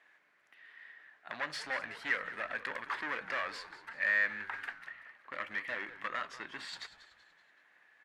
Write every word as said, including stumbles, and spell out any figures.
And one slot in here that I don't have a clue what it does, um, quite hard to make out, but that's it, just